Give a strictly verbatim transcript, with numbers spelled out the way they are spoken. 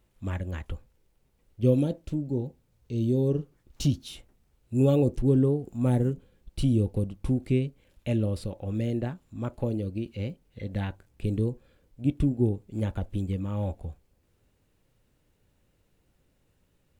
mar ng'ato. Joma tugo e yor tich nwang'o thuolo mar tiyo kod tuke e loso omenda makonyogi e, e dak kendo gitugo nyaka pinje maoko.